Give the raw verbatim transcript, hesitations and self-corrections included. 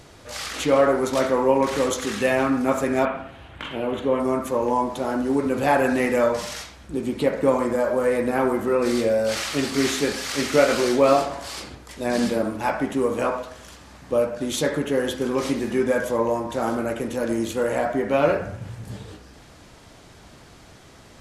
Chart, it was like a roller coaster, down, nothing up, and it was going on for a long time. You wouldn't have had a NATO if you kept going that way, and now we've really uh, increased it incredibly well, and I'm happy to have helped. But the Secretary has been looking to do that for a long time, and I can tell you he's very happy about it.